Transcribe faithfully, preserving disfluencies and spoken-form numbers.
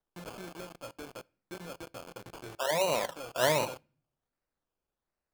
哦哦。